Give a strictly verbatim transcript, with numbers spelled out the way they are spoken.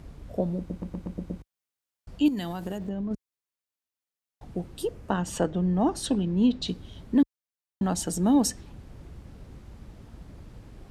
como e não agradamos. O que passa do nosso limite não está em nossas mãos